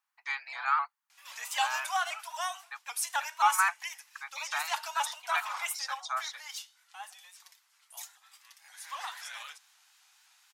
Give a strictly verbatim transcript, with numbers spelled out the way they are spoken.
T'es fier de toi avec ton round? Comme si t'avais pas assez de bide. T'aurais dû faire comme à son taf et rester dans le public. Vas-y, let's go.